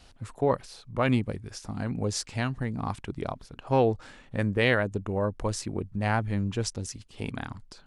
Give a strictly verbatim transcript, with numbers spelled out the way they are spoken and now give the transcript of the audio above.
Of course, Bunny by this time was scampering off to the opposite hole, and there at the door Pussy would nab him just as he came out.